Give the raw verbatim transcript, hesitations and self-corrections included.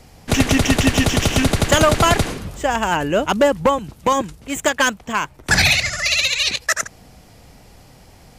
चलो ऊपर। चलो अबे बम बम, इसका काम था।